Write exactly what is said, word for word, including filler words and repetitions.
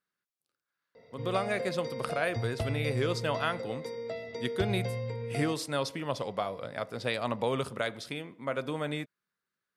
Wat belangrijk is om te begrijpen is wanneer je heel snel aankomt, je kunt niet heel snel spiermassa opbouwen. Ja, tenzij je anabolen gebruikt misschien, maar dat doen we niet.